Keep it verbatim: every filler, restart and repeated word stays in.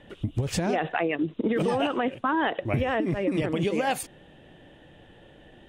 What's that? Yes, I am. You're blowing up my spot. Right. Yes, I am. Yeah, but you left.